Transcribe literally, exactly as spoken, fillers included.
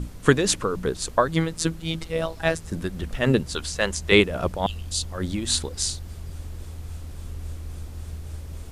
For this purpose, arguments of detail as to the dependence of sense data upon us are useless.